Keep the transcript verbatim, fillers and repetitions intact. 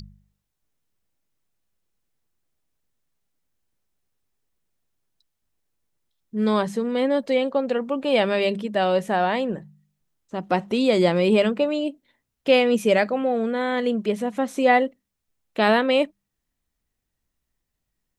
No, hace un mes no estoy en control porque ya me habían quitado esa vaina. Esas pastillas, ya me dijeron que mi, que me hiciera como una limpieza facial cada mes.